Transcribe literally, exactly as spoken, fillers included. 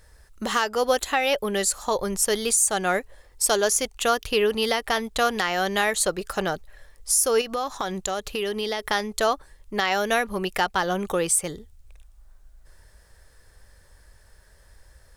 ভাগবথাৰে ঊনৈছ শ ঊনচল্লিছ চনৰ চলচ্চিত্ৰ থিৰুনীলাকান্ত নায়নাৰ ছবিখনত শৈব সন্ত থিৰুনীলাকান্ত নায়নাৰ ভূমিকা পালন কৰিছিল।